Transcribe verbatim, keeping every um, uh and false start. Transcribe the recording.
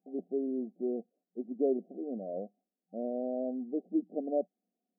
obviously is the, is the greatest three and oh. And this week coming up,